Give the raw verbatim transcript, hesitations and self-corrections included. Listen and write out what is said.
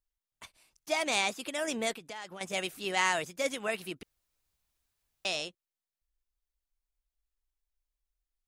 Dumbass, you can only milk a dog once every few hours. It doesn't work if you... Hey.